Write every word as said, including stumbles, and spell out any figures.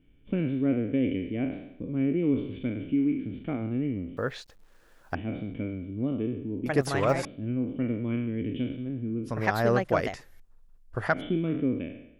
Plans rather vague as yet, but my idea was to spend a few weeks in Scotland and England. First, I have some cousins in London who will be friend of mine, right? And an old friend of mine married a gentleman who lives on the Isle of Wight. Perhaps we might go there.